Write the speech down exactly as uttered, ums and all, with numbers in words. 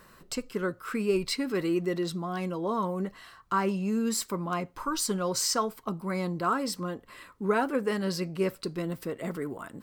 particular creativity that is mine alone, I use for my personal self-aggrandizement rather than as a gift to benefit everyone.